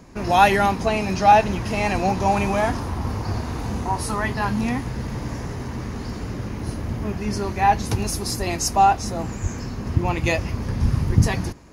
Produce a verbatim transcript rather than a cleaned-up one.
While you're on plane and driving, you can, it won't go anywhere. Also right down here, one of these little gadgets, and this will stay in spot, so you want to get protected.